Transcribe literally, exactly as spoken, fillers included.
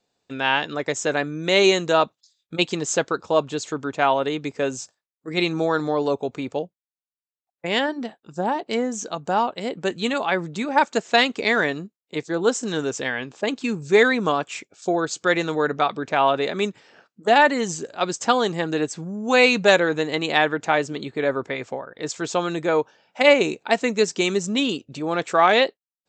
that. And like I said, I may end up making a separate club just for Brutality because we're getting more and more local people. And that is about it. But, you know, I do have to thank Aaron. If you're listening to this, Aaron, thank you very much for spreading the word about Brutality. I mean, that is, I was telling him that it's way better than any advertisement you could ever pay for. Is for someone to go, hey, I think this game is neat. Do you want to try it?